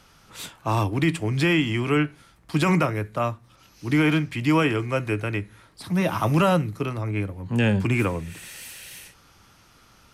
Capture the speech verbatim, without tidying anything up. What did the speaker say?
아, 우리 존재의 이유를 부정당했다. 우리가 이런 비리와 연관되다니 상당히 암울한 그런 환경이라고 합니다. 네. 분위기라고 합니다.